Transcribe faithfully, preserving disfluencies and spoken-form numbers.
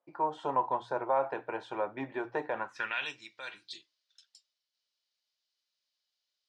Sono conservate presso la Biblioteca Nazionale di Parigi.